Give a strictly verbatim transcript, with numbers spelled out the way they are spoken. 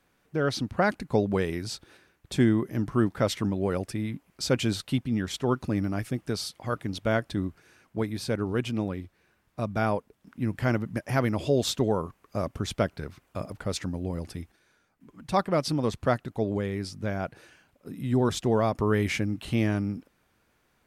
There are some practical ways to improve customer loyalty, such as keeping your store clean. And I think this harkens back to what you said originally about, you know, kind of having a whole store uh, perspective uh, of customer loyalty. Talk about some of those practical ways that your store operation can